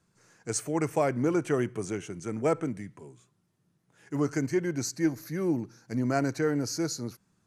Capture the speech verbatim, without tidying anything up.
as fortified military positions and weapon depots. It will continue to steal fuel and humanitarian assistance